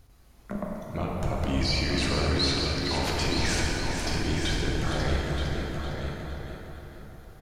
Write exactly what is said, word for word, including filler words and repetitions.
My puppies use rose-like teeth to eat their prey.